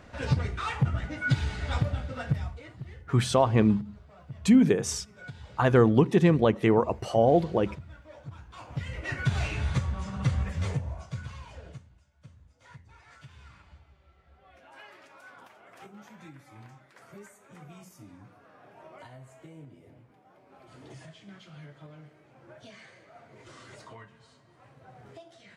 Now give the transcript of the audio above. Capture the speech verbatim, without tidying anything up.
who saw him do this either looked at him like they were appalled, like, introducing Chris Evisu as Damien. Is that your natural hair color? Yeah. It's gorgeous. Thank you.